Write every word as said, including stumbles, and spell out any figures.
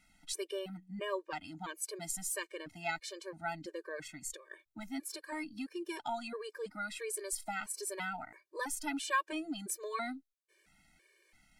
The game, nobody wants to miss a second of the action to run to the grocery store. With Instacart, you can get all your weekly groceries in as fast as an hour. Less time shopping means more